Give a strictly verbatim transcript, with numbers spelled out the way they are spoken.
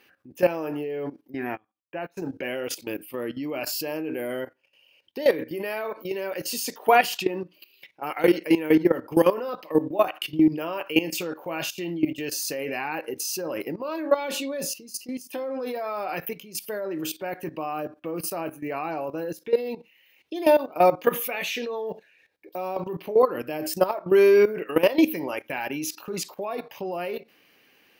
I'm telling you, you know, that's an embarrassment for a U S senator. Dude, you know, you know, it's just a question. Uh, are you, you know, you're a grown-up or what? Can you not answer a question? You just say that? It's silly. And Monty Raju is, he's, he's totally, uh, I think he's fairly respected by both sides of the aisle that as being, you know, a professional uh, reporter that's not rude or anything like that. He's, he's quite polite.